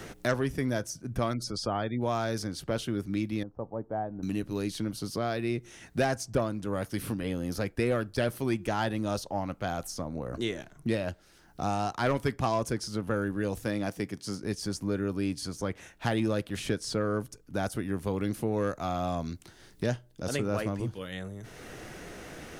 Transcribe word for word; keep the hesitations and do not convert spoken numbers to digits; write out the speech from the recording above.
everything that's done society-wise, and especially with media and stuff like that, and the manipulation of society, that's done directly from aliens. Like, they are definitely guiding us on a path somewhere. Yeah. Yeah. Uh, I don't think politics is a very real thing. I think it's just it's just literally it's just like, how do you like your shit served? That's what you're voting for. Um, yeah, that's I think what, that's white people vote. Are aliens.